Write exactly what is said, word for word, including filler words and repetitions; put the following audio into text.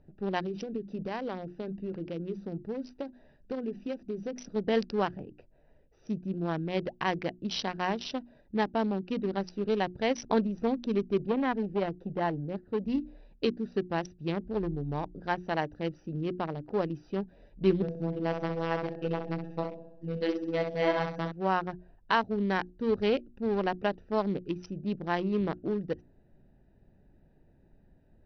pour la région de Kidal a enfin pu regagner son poste dans le fief des ex-rebelles Touaregs. Sidi Mohamed Ag Isharash n'a pas manqué de rassurer la presse en disant qu'il était bien arrivé à Kidal mercredi et tout se passe bien pour le moment grâce à la trêve signée par la coalition des mouvements de la Zamrade et la plateforme. Les deux signataires, à savoir Harouna Touré pour la plateforme et Sidi Ibrahim Ould